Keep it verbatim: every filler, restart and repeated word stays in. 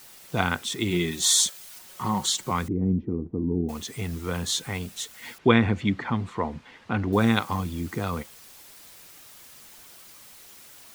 that is asked by the angel of the Lord in verse eight. Where have you come from, and where are you going?